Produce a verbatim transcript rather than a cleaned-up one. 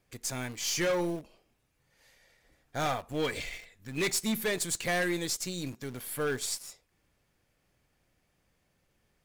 Good time show. Oh boy, the Knicks defense was carrying this team through the first